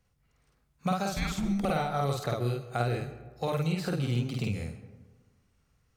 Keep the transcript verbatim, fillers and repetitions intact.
माखासे सुबुंफोरा आरज गाबो आरो अरनि सोरगिदिं गिदिङो।